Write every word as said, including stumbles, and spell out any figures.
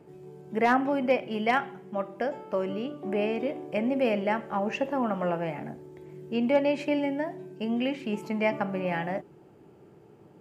ഗ്രാമ്പൂവിൻ്റെ ഇല, മൊട്ട്, തൊലി, വേര് എന്നിവയെല്ലാം ഔഷധ ഗുണമുള്ളവയാണ്. ഇന്തോനേഷ്യയിൽ നിന്ന് ഇംഗ്ലീഷ് ഈസ്റ്റ് ഇന്ത്യ കമ്പനിയാണ്